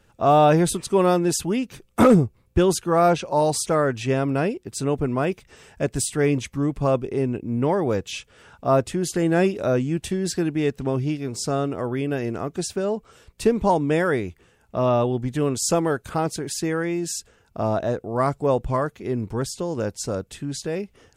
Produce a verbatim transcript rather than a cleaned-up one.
Uh, here's what's going on this week. Bill's Garage All-Star Jam Night. It's an open mic at the Strange Brew Pub in Norwich. Uh, Tuesday night, uh, U two is going to be at the Mohegan Sun Arena in Uncasville. Tim Palmieri uh, will be doing a summer concert series uh, at Rockwell Park in Bristol. That's uh, Tuesday.